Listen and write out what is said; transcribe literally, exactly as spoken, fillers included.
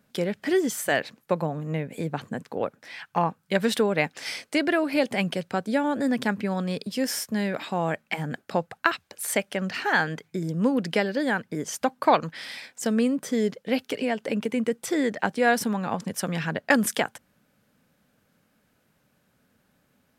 sockerpriser på gång nu i Vattnet går. Ja, jag förstår det. Det beror helt enkelt på att jag, Nina Campioni, just nu har en pop-up second hand i Modgallerian i Stockholm. Så min tid räcker helt enkelt inte tid att göra så många avsnitt som jag hade önskat.